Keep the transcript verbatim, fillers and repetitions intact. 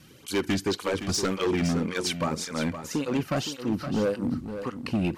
projetistas que vais passando ali nesse espaço, não é? Sim, ali faz tudo. Porquê?